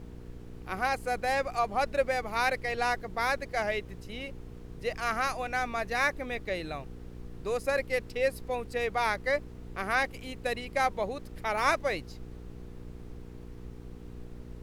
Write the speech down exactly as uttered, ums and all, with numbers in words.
अहाँ सदैव अभद्र व्यवहार कयलाक बाद कहैत छी जे अहाँ ओना मजाकमे कयलहुँ। दोसरकेँ ठेस पहुँचयबाक अहाँक ई तरीका बहुत खराप अछि।